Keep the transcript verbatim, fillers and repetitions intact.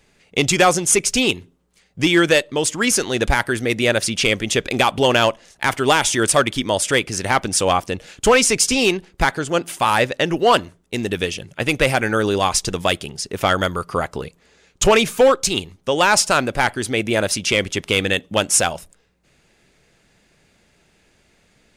In two thousand sixteen, the year that most recently the Packers made the N F C Championship and got blown out after last year. It's hard to keep them all straight because it happens so often. twenty sixteen, Packers went five and one in the division. I think they had an early loss to the Vikings, if I remember correctly. twenty fourteen, the last time the Packers made the N F C Championship game and it went south.